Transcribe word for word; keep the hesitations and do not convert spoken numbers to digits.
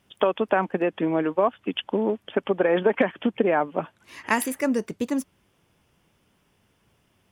защото там, където има любов, всичко се подрежда както трябва. Аз искам да те питам,